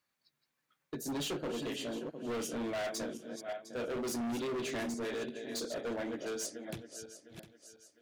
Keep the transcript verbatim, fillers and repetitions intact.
Its initial publication was in Latin, though it was immediately translated into other languages.